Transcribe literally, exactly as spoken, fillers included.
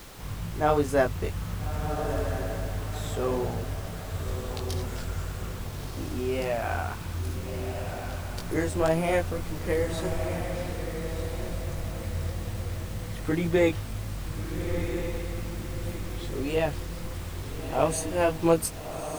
Now is epic. So yeah. Here's my hand for comparison. It's pretty big. So yeah. I also have much